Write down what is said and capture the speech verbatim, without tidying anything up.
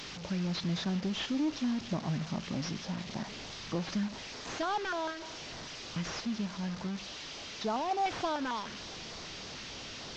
پایش نشاند و شروع کرد با آنها بازی کردن. گفتم سامان. از سوی حال گفت جان سامان.